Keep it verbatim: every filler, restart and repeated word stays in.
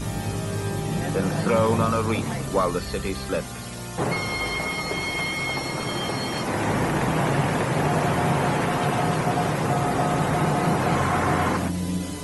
then thrown on a reef while the city slept.